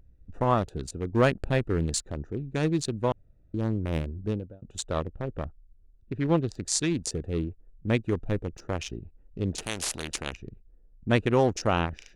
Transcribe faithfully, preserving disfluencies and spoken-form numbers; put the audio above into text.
proprietors of a great paper in this country, gave his advice to a young man then about to start a paper. "If you want to succeed," said he, "make your paper trashy, intensely trashy. Make it all trash,